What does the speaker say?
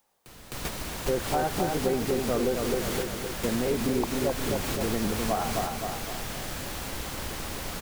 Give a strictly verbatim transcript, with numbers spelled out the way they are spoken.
Their classes of agents are listed. There may be exceptions within the class.